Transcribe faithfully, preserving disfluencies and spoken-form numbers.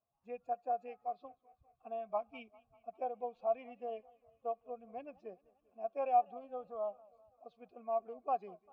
જે ચર્ચા છે એ કરશું અને બાકી અત્યારે બહુ સારી રીતે ડૉક્ટરોની મહેનત છે અને અત્યારે આપ જોઈ રહ્યો છો હોસ્પિટલમાં આપણે ઊભા છીએ